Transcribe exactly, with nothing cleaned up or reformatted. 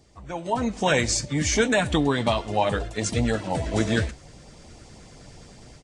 The one place you shouldn't have to worry about water is in your home with your